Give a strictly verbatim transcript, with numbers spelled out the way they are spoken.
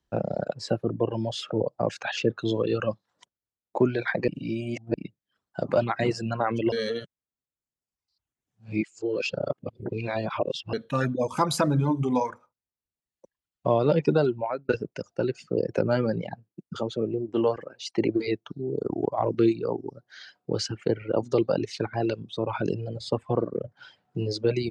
آآ أسافر برّه مصر وأفتح شركة صغيّرة، كل الحاجات دي هابقى أنا عايز إن أنا أعملها. آآ طيب لو خمسة مليون دولار؟ آه، لأ كده المعادلة تختلف تمامًا يعني، بخمسة مليون دولار أشتري بيت و وعربية و وأسافر أفضل بقى ألِف العالم بصراحة، لإن أنا السفر بالنسبة لي